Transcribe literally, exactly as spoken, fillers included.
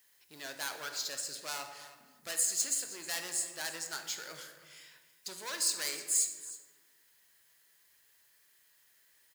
You know, that works just as well. But statistically, that is that is not true. Divorce rates